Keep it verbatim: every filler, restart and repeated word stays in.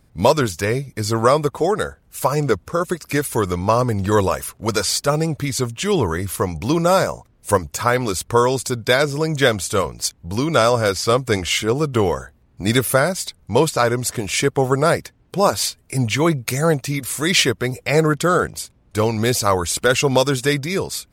Mother's Day is around the corner. Find the perfect gift for the mom in your life with a stunning piece of jewelry from Blue Nile. From timeless pearls to dazzling gemstones, Blue Nile has something she'll adore. Need it fast? Most items can ship overnight. Plus, enjoy guaranteed free shipping and returns. Don't miss our special Mother's Day deals.